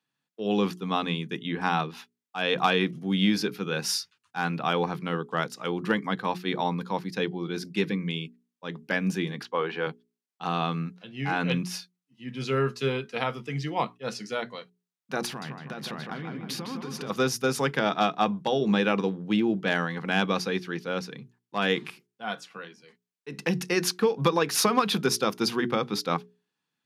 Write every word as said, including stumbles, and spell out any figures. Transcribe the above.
all of the money that you have. I, I will use it for this, and I will have no regrets. I will drink my coffee on the coffee table that is giving me like benzene exposure. Um, and you and, and you deserve to to have the things you want. Yes, exactly. That's right. That's, that's right. right. I mean, some of this stuff. There's there's like a, a bowl made out of the wheel bearing of an Airbus A three thirty. Like that's crazy. It, it it's cool, but like so much of this stuff, this repurposed stuff,